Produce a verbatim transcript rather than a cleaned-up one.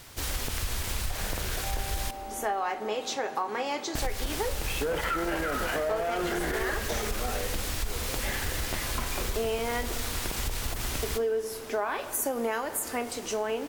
So I've made sure all my edges are even. Both edges match. And the glue is dry, so now it's time to join